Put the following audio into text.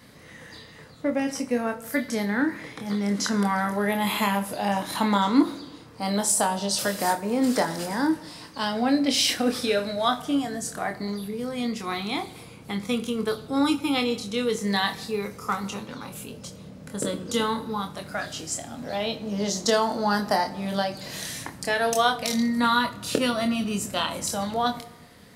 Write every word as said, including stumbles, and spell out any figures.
We're about to go up for dinner, and then tomorrow we're going to have uh, hammam and massages for Gabi and Danya. I wanted to show you, I'm walking in this garden, really enjoying it, and thinking the only thing I need to do is not hear it crunch under my feet, because I don't want the crunchy sound, right? You just don't want that. You're like, gotta walk and not kill any of these guys. So I'm walking.